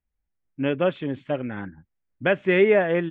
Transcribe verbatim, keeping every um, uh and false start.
نقدرش نستغنى عنها. بس هي